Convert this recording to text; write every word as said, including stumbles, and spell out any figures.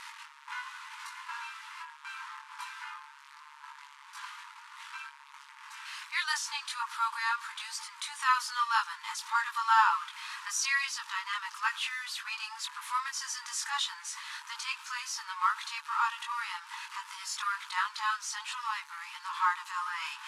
You're listening to a program produced in two thousand eleven as part of Aloud, a series of dynamic lectures, readings, performances, and discussions that take place in the Mark Taper Auditorium at the historic downtown Central Library in the heart of L A